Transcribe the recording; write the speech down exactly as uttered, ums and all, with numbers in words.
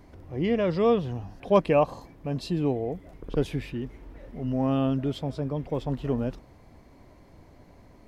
Vous voyez la jauge, trois quarts, vingt-six euros, ça suffit. Au moins deux cent cinquante à trois cents kilomètres.